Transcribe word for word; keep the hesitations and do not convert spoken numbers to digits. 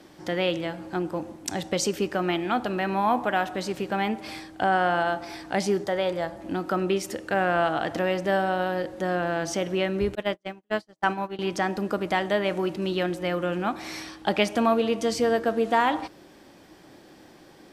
d'ella, específicament, no? També Maó, però específicament a Ciutadella, que hem vist que a través de Airbnb, per exemple, s'està mobilitzant un capital de divuit milions d'euros. Aquesta mobilització de capital